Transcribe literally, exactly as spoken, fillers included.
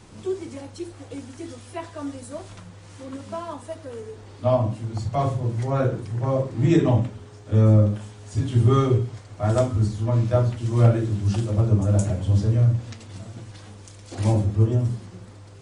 Toutes les directives pour éviter de faire comme les autres, pour ne pas en fait... Euh... Non, c'est pas faux. Oui et non. Euh, si tu veux, par exemple, souvent les termes, si tu veux aller te bouger, tu ne vas pas demander la permission au Seigneur. Non, on ne peut rien.